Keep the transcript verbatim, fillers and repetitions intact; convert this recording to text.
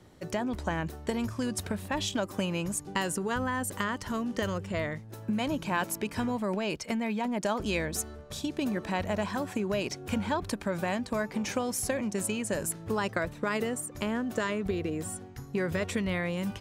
A dental plan that includes professional cleanings as well as at-home dental care. Many cats become overweight in their young adult years. Keeping your pet at a healthy weight can help to prevent or control certain diseases like arthritis and diabetes. Your veterinarian